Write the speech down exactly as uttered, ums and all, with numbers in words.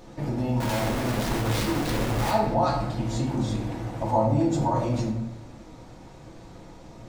The name of our I want to keep secrecy of our needs of our agent.